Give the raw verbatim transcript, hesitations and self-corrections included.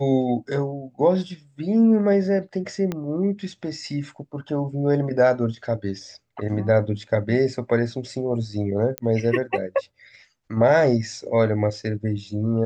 Eu gosto de vinho, mas é, tem que ser muito específico, porque o vinho ele me dá dor de cabeça. Ele me dá dor de cabeça, eu pareço um senhorzinho, né? Mas é verdade. Mas, olha, uma cervejinha.